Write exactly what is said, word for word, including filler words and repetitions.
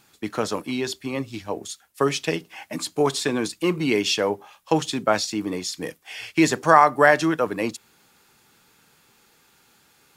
because on E S P N, he hosts First Take and SportsCenter's N B A show hosted by Stephen A. Smith. He is a proud graduate of an H